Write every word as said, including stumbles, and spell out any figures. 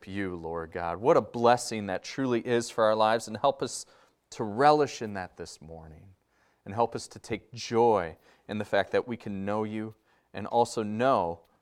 you, Lord God. What a blessing that truly is for our lives, and help us to relish in that this morning, and help us to take joy in the fact that we can know you and also know